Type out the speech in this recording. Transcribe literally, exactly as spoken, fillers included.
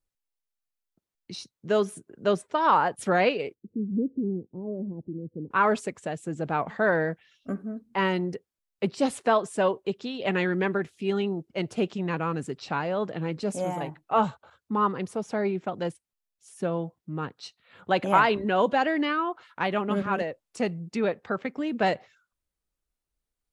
those those thoughts, right? She's making our happiness and our successes about her. Mm-hmm. And it just felt so icky. And I remembered feeling and taking that on as a child. And I just yeah. was like, oh, Mom, I'm so sorry you felt this so much. Like, yeah. I know better now. I don't know mm-hmm. how to, to do it perfectly, but